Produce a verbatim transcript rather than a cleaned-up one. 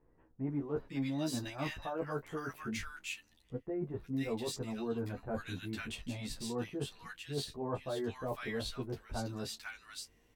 maybe listening maybe in listening and are part of our church, our church but they just need a look and a word and a touch in Jesus' name. So Lord, just, just glorify yourself the rest of this time.